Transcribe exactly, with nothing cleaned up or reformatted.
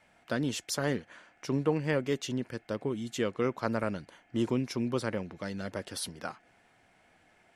북한이 십사일 중동 해역에 진입했다고 이 지역을 관할하는 미군 중부사령부가 이날 밝혔습니다.